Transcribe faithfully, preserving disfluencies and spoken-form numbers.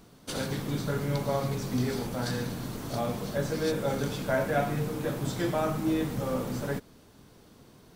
पुलिसकर्मियों का मिसबिहेव होता है, ऐसे में जब शिकायतें आती हैं तो क्या उसके बाद ये इस तरह